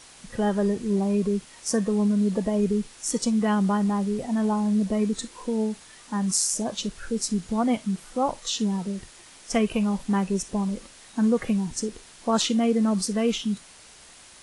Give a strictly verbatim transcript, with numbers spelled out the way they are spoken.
"A clever little lady," said the woman with the baby, sitting down by Maggie and allowing the baby to crawl. "And such a pretty bonnet and frock," she added, taking off Maggie's bonnet and looking at it, while she made an observation.